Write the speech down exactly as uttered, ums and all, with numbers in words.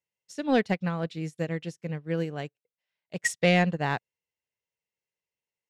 similar technologies that are just gonna really, like, expand that